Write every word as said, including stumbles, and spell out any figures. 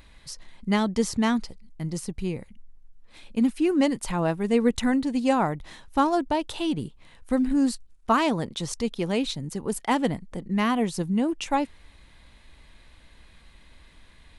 now dismounted and disappeared. In a few minutes, however, they returned to the yard, followed by Katy, from whose violent gesticulations it was evident that matters of no trifle